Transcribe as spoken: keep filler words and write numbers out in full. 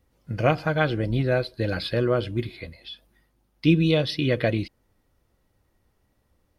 ráfagas venidas de las selvas vírgenes, tibias y acariciadas